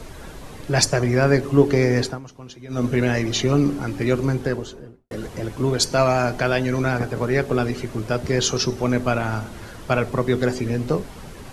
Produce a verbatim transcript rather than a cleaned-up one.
la estabilidad del club que estamos consiguiendo en Primera División. Anteriormente pues, el, el club estaba cada año en una categoría, con la dificultad que eso supone para, para el propio crecimiento.